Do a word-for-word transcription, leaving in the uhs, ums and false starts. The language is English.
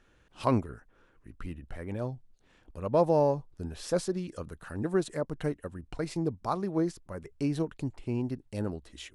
Hunger, repeated Paganel, but above all, the necessity of the carnivorous appetite of replacing the bodily waste by the azote contained in animal tissue.